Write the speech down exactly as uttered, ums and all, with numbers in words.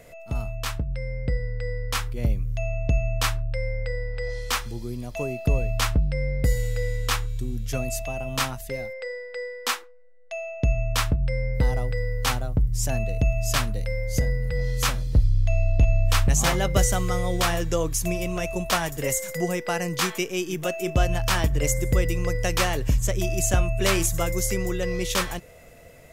Ah. Game. Bugoy na koy-koy. Two joints parang mafia. Araw, araw, Sunday, Sunday, Sunday, Sunday. Nasa labas ang mga wild dogs, me and my compadres. Buhay parang G T A, iba't iba na address. Di pwedeng magtagal sa iisang place bago simulan mission.